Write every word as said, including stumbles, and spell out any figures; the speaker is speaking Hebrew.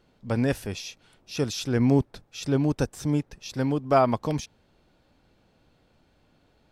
בנפש של שלמות, שלמות עצמית, שלמות במקום ש...